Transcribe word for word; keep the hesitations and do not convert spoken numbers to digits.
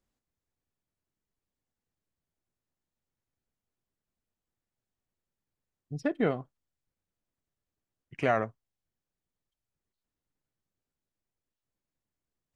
¿En serio? Claro.